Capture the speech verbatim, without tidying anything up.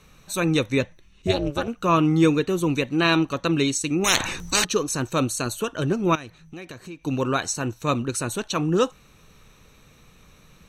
doanh nghiệp Việt. Hiện vẫn còn nhiều người tiêu dùng Việt Nam có tâm lý sính ngoại, ưa chuộng sản phẩm sản xuất ở nước ngoài, ngay cả khi cùng một loại sản phẩm được sản xuất trong nước.